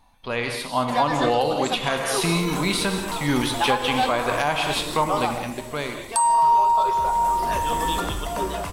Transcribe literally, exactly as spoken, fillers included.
place on one wall which had seen recent use, judging by the ashes crumbling in the grave.